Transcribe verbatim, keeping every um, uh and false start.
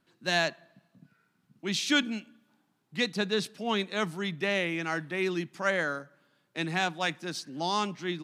that we shouldn't get to this point every day in our daily prayer and have like this laundry